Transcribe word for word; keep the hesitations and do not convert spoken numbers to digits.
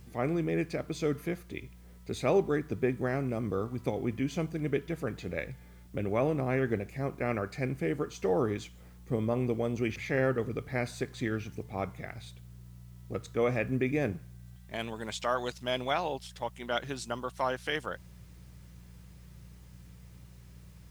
finally made it to episode fifty. To celebrate the big round number, we thought we'd do something a bit different today. Manuel and I are going to count down our ten favorite stories from among the ones we shared over the past six years of the podcast. Let's go ahead and begin. And we're going to start with Manuel talking about his number five favorite.